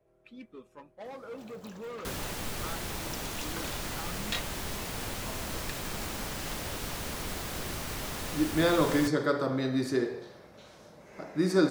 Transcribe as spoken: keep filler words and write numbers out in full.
people from all over the world Mira lo que dice acá también, dice, dice el